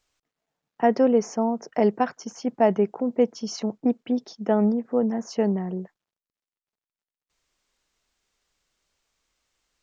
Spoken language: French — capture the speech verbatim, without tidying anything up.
Adolescente, elle participe à des compétitions hippiques d'un niveau national.